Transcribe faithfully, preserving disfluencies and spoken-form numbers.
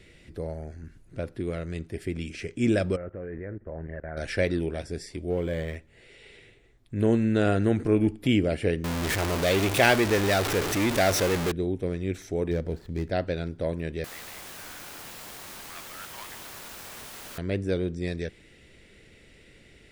particolarmente felice. Il laboratorio di Antonio era la cellula, se si vuole, non, non produttiva, cioè diciamo dai ricavi delle altre attività sarebbe dovuto venire fuori la possibilità per Antonio di avere una mezza dozzina di attività